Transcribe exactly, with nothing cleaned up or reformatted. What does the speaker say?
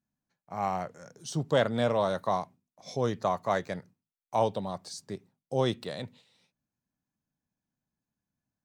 ää, superneroa, joka hoitaa kaiken automaattisesti oikein.